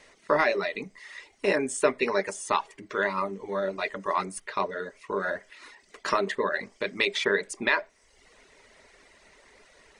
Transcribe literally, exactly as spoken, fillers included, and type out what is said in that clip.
for highlighting, and something like a soft brown or like a bronze color for contouring, but make sure it's matte.